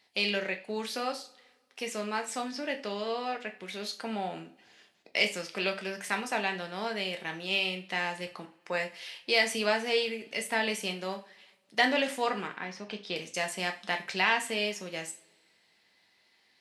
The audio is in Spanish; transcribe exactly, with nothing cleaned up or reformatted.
Eh, los recursos que son más son sobre todo recursos como estos, con lo que lo que estamos hablando, ¿no? De herramientas, de cómo puedes, y así vas a ir estableciendo, dándole forma a eso que quieres, ya sea dar clases o ya